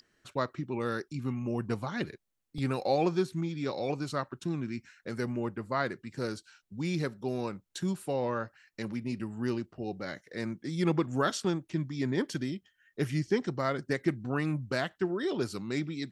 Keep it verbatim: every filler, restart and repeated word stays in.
That's why people are even more divided. You know, all of this media, all of this opportunity, and they're more divided because we have gone too far and we need to really pull back. And, you know, but wrestling can be an entity, if you think about it, that could bring back the realism. Maybe it